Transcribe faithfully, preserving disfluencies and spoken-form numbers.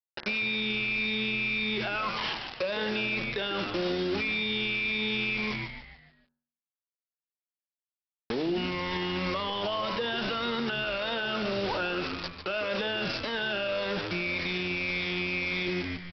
في أحسن تقويم ثم رددناه أسفل سافلين